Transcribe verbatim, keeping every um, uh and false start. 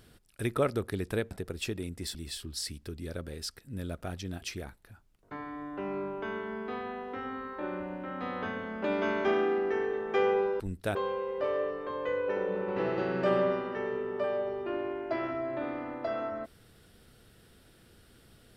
Ricordo che le tre precedenti sono lì sul sito di Arabesque nella pagina C H. Puntata